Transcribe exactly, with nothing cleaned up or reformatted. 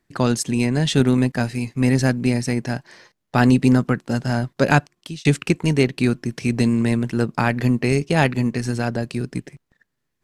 Calls लिए ना शुरू में काफ़ी, मेरे साथ भी ऐसा ही था। पानी पीना पड़ता था। पर आपकी शिफ्ट कितनी देर की होती थी दिन में, मतलब आठ घंटे या आठ घंटे से ज़्यादा की होती थी?